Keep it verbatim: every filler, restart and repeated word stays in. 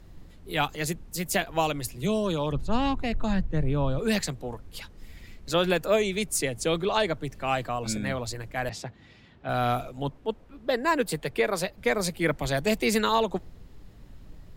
Ja, ja sitten sit se valmisteli, joo, joo, odotetaan, ah, okei, okay, kahdet eri, joo, joo, yhdeksän purkkia. Ja se on silleen, että oi vitsi, että se on kyllä aika pitkä aika olla se mm. neula siinä kädessä. Öö, Mutta mut mennään nyt sitten, kerran se, kerran se kirpasee. Ja tehtiin siinä alku